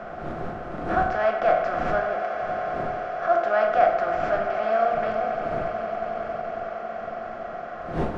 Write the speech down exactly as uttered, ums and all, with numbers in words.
How do I get to Fern... How do I get to Fernvale Lane?